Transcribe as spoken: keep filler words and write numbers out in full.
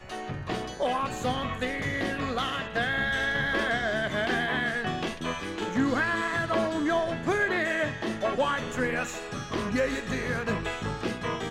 or something like that. You had on your pretty white dress, yeah you did.